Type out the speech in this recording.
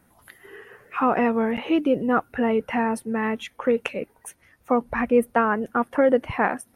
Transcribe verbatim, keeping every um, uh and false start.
However, he did not play Test match cricket for Pakistan after the Test.